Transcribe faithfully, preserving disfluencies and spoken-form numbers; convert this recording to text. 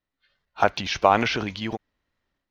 Hat die spanische Regierung